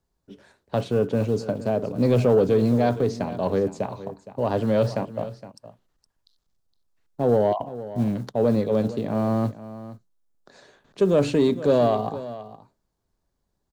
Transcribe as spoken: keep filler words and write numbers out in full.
它是真实存在的嘛？那个时候我就应该会想到会有假话，我还是没有想到。那我，嗯，我问你一个问题啊，这个是一个